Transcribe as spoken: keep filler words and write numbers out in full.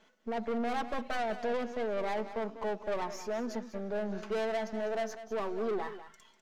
La primera preparatoria federal por cooperación se fundó en Piedras Negras, Coahuila.